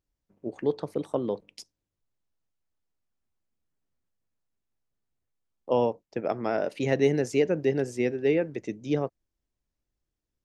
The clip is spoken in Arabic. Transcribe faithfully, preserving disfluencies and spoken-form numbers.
واخلطها في الخلاط. اه تبقى ما فيها دهنة زيادة، الدهنة الزيادة ديت بتديها.